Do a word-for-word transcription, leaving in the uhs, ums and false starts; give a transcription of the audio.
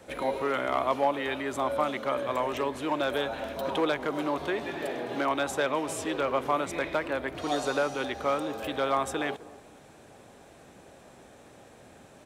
puis qu'on peut avoir les, les enfants à l'école. Alors aujourd'hui, on avait plutôt la communauté, mais on essaiera aussi de refaire le spectacle avec tous les élèves de l'école et puis de lancer l'information.